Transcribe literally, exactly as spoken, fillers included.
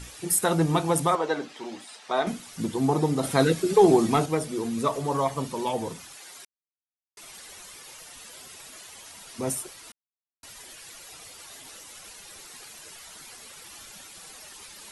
تستخدم مكبس بقى بدل التروس، فاهم؟ بتقوم برضو مدخلاه كله والمكبس بيقوم زقه مره واحده مطلعه برضو. بس